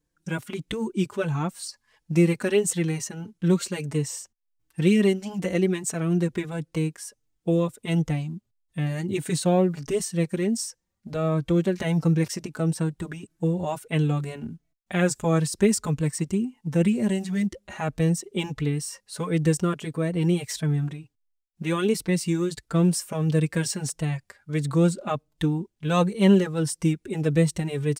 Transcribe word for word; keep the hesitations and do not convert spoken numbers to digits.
roughly two equal halves, the recurrence relation looks like this. Rearranging the elements around the pivot takes O of n time, and if we solve this recurrence, the total time complexity comes out to be O of n log n. As for space complexity, the rearrangement happens in place, so it does not require any extra memory. The only space used comes from the recursion stack, which goes up to log n levels deep in the best and average